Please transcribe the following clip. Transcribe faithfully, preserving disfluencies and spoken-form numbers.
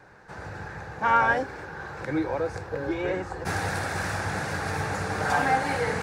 Hi. Can we order? Uh, yes.